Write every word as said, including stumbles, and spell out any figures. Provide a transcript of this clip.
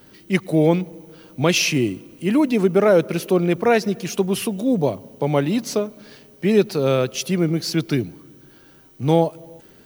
икон, мощей. И люди выбирают престольные праздники, чтобы сугубо помолиться перед э, чтимым их святым. Но